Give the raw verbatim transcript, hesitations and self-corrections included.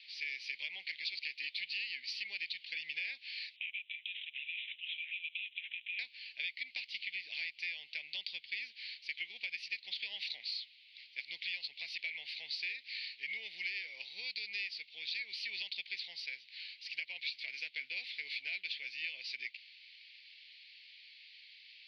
C'est vraiment quelque chose qui a été étudié. Il y a eu six mois d'études préliminaires, avec une particularité en termes d'entreprise, c'est que le groupe a décidé de construire en France. C'est-à-dire que nos clients sont principalement français, et nous on voulait redonner ce projet aussi aux entreprises françaises. Ce qui n'a pas empêché de faire des appels d'offres et au final de choisir C D K.